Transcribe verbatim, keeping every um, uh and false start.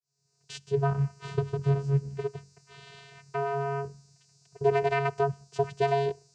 Štíva, budeme na to, co chtějí.